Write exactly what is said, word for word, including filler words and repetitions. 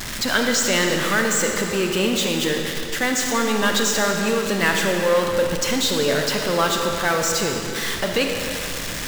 To understand and harness it could be a game changer, transforming not just our view of the natural world, but potentially our technological prowess too. A big